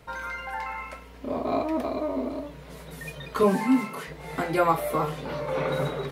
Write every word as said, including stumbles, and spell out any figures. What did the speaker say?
Oh. Comunque, andiamo a farlo.